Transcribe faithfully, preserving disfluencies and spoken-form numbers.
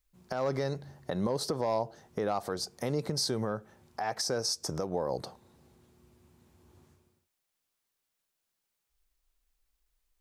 elegant, and most of all, it offers any consumer access to the world.